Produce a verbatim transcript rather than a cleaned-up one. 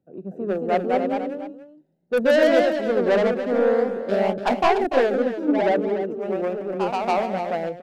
You can see the red lettering. The various weather tools, and I find that they're really two red letters to work with this column play.